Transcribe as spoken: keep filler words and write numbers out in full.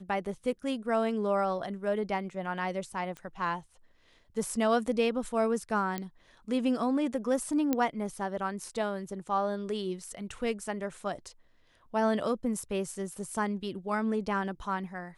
by the thickly growing laurel and rhododendron on either side of her path. The snow of the day before was gone, leaving only the glistening wetness of it on stones and fallen leaves and twigs underfoot, while in open spaces the sun beat warmly down upon her,